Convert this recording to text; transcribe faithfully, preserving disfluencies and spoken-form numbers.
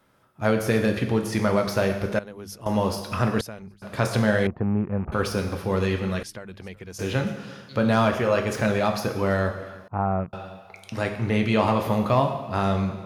I would say that people would see my website, but then it was almost one hundred percent customary to meet in person before they even like started to make a decision. But now I feel like it's kind of the opposite, where uh, like maybe I'll have a phone call. Um,